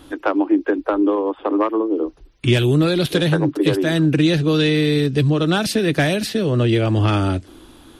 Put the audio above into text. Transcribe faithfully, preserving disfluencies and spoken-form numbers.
estamos intentando salvarlo, pero... ¿Y alguno de los tres está en riesgo de desmoronarse, de caerse, o no llegamos a